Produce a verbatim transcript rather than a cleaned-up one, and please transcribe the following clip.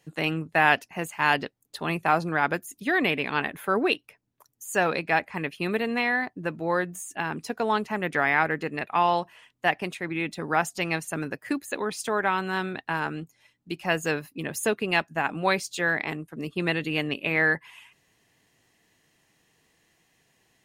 thing that has had twenty thousand rabbits urinating on it for a week. So it got kind of humid in there. The boards um, took a long time to dry out or didn't at all. That contributed to rusting of some of the coops that were stored on them um, because of, you know, soaking up that moisture and from the humidity in the air.